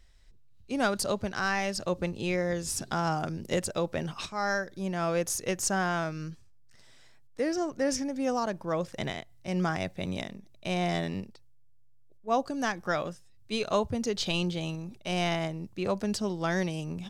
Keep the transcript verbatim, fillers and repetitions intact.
you know, it's open eyes, open ears, um, it's open heart, you know, it's, it's, um, there's a, there's going to be a lot of growth in it, in my opinion, and welcome that growth. Be open to changing and be open to learning.